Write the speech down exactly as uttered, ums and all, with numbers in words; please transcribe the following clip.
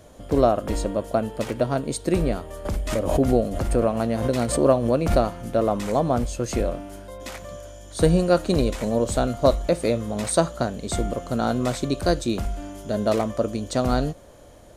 tular disebabkan pendedahan istrinya berhubung kecurangannya dengan seorang wanita dalam laman sosial. Sehingga kini pengurusan Hot F M mengesahkan isu berkenaan masih dikaji dan dalam perbincangan